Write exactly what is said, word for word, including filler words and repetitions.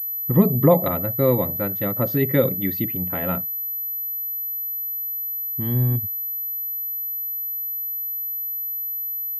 Roadblock 啊，那个网站叫它是一个游戏平台啦。嗯